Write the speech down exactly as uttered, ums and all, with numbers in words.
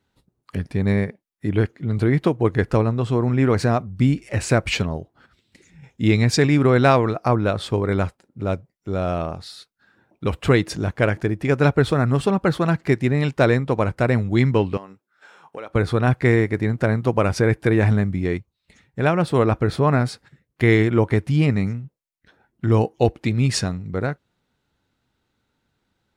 Él tiene, y lo, lo entrevisto porque está hablando sobre un libro que se llama Be Exceptional. Y en ese libro él habla, habla sobre las, la, las, los traits, las características de las personas. No son las personas que tienen el talento para estar en Wimbledon o las personas que, que tienen talento para ser estrellas en la N B A. Él habla sobre las personas que lo que tienen lo optimizan, ¿verdad?